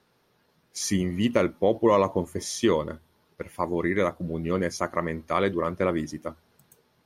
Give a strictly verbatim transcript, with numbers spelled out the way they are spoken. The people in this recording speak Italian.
Si invita il popolo alla confessione, per favorire la comunione sacramentale durante la visita.